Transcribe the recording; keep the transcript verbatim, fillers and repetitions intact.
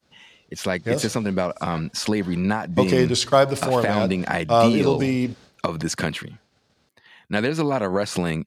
It's like yes. It says something about um, slavery not being okay, describe the format. a founding ideal uh, it'll be... of this country. Now, there's a lot of wrestling